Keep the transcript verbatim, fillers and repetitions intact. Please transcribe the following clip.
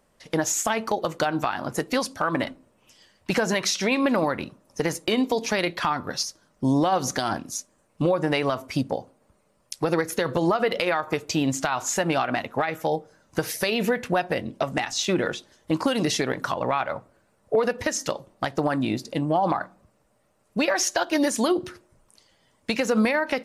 in a cycle of gun violence. It feels permanent because an extreme minority that has infiltrated Congress loves guns more than they love people. Whether it's their beloved A R fifteen style semi-automatic rifle, the favorite weapon of mass shooters, including the shooter in Colorado, or the pistol like the one used in Walmart. We are stuck in this loop because America